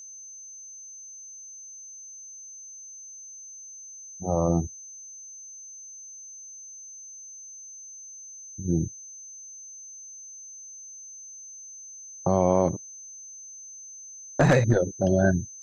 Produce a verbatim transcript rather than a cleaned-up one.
اه. مم. اه. ايوه تمام.